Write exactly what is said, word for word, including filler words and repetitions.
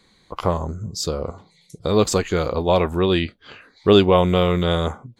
com. So it looks like a, a lot of really, really well-known uh,